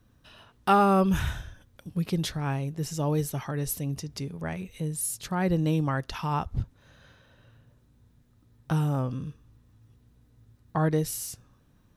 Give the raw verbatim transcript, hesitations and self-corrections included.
Um, we can try. This is always the hardest thing to do, right? Is try to name our top um, artists